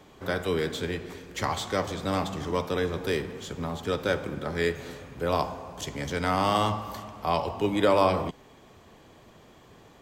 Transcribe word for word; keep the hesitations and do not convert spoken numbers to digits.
této věci částka přiznaná stěžovateli za ty sedmnáctileté průtahy byla přiměřená a odpovídala